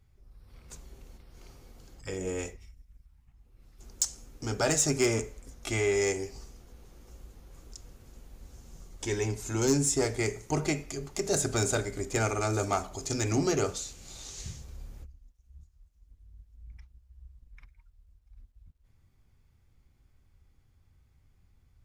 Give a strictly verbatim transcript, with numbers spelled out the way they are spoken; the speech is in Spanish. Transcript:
Eh, me parece que, que, que la influencia que... ¿Por qué? ¿Qué, qué te hace pensar que Cristiano Ronaldo es más? ¿Cuestión de números?